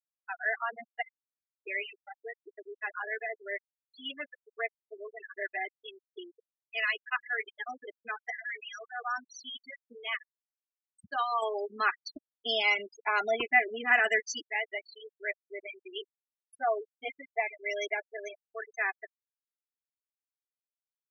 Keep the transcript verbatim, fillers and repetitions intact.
cover on this bed. Very impressed with, because we've had other beds where she even ripped holes in other beds in stages. And I cut her nails. It's not that her nails are long. She just naps so much. And um, like I said, we've had other cheap beds that she's ripped within days. So this is bed really, that's really important to have the